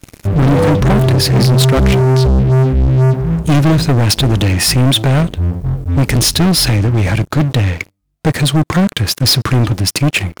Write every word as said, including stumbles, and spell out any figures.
when you can practice his instructions. Even if the rest of the day seems bad, we can still say that we had a good day because we practiced the Supreme Buddha's teaching.